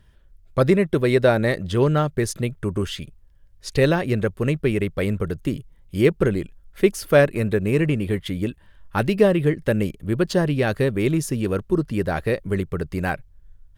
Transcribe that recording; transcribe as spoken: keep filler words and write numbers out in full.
பதினெட்டு வயதான ஜோனா பெஸ்னிக் Dudushi, Stella என்ற புனைப்பெயரைப் பயன்படுத்தி ஏப்ரலில் ஃபிக்ஸ் ஃபேர் என்ற நேரடி நிகழ்ச்சியில் அதிகாரிகள் தன்னை விபச்சாரியாக வேலை செய்ய வற்புறுத்தியதாக வெளிப்படுத்தினார்.